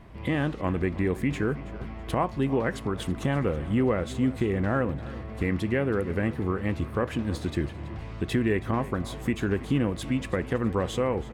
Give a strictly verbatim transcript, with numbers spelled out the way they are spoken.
And on the Big Deal feature, top legal experts from Canada, U S, U K, and Ireland came together at the Vancouver Anti-Corruption Institute. The two-day conference featured a keynote speech by Kevin Brosseau,